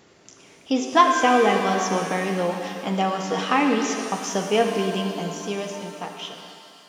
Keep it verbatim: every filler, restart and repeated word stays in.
His blood cell levels were very low and there was a high risk of severe bleeding and serious infection.